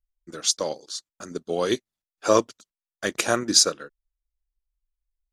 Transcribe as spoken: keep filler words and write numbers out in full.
their stalls, and the boy helped a candy seller.